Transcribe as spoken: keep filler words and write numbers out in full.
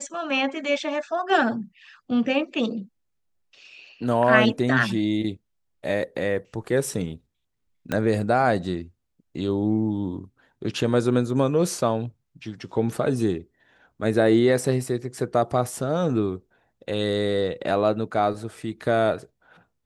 momento e deixa refogando um tempinho. Não, Aí tá. entendi. É, é porque assim, na verdade, eu eu tinha mais ou menos uma noção de, de como fazer. Mas aí essa receita que você tá passando, é, ela no caso fica.